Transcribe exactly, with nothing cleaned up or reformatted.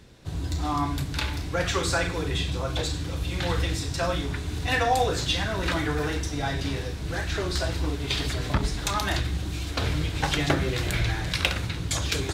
Um, retro cycle editions. I'll have just a few more things to tell you. And it all is generally going to relate to the idea that retro cycle editions are most common when you can generate an arithmetic.